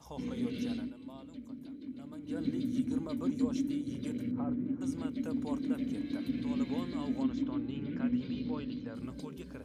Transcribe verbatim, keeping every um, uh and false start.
xohlayotganini ma'lum qildi. Namanganlik yigirma bir yoshli yigit harbiy xizmatda portlab ketdi. Tolibon Afg'onistonning qadimiy boyliklarini qo'lga kiritdi.